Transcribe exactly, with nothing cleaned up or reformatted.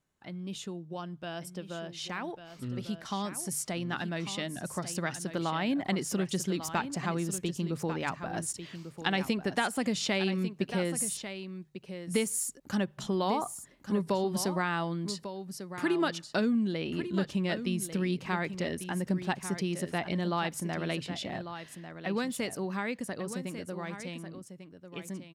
initial one burst initial of a shout, mm. but he can't sustain that emotion across the rest of the line, and it sort of just loops back to how he was speaking before the outburst. And I think that that's like a shame because this kind of plot Kind revolves, of around revolves around pretty much only pretty much looking at these three characters these and the complexities of their inner lives and their relationship. I won't say it's all Harry, because I also think that the writing isn't